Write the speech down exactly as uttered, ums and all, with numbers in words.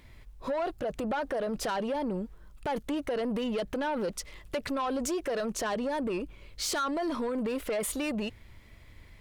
ਹੋਰ ਪ੍ਰਤਿਭਾ ਕਰਮਚਾਰੀਆਂ ਨੂੰ ਭਰਤੀ ਕਰਨ ਦੇ ਯਤਨਾਂ ਵਿੱਚ ਤਕਨਾਲੋਜੀ ਕਰਮਚਾਰੀਆਂ ਦੇ ਸ਼ਾਮਲ ਹੋਣ ਦੇ ਫੈਸਲੇ ਦੀ